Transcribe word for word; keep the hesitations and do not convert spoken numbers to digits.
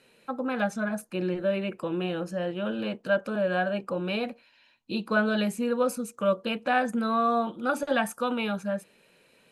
No come a las horas que le doy de comer, o sea, yo le trato de dar de comer y cuando le sirvo sus croquetas no, no se las come, o sea,